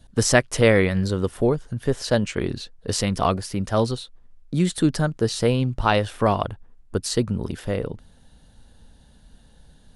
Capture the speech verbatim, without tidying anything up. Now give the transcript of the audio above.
The sectarians of the fourth and fifth centuries, as Saint Augustine tells us, used to attempt the same pious fraud, but signally failed.